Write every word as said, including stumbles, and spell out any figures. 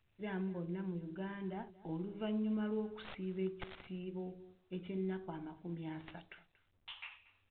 abasiraamu bonna mu Uganda oluvannyuma lw'okusiiba ekisiibo eky'ennaku amakumi asatu.